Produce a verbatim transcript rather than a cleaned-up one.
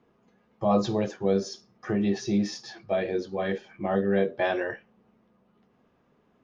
Bodsworth was predeceased by his wife Margaret Banner.